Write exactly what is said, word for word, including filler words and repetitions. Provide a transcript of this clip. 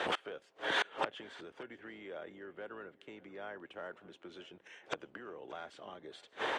fifth. Hutchings is a thirty-three year veteran of K B I, retired from his position at the Bureau last August.